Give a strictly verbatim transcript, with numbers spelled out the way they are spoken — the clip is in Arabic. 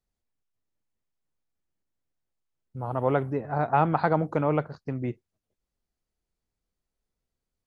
ما انا بقول لك دي أه- اهم حاجه ممكن اقول لك اختم بيها.